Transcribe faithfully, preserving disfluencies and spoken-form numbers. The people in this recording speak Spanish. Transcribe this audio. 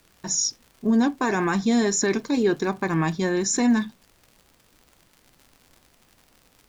una para magia de cerca y otra para magia de escena.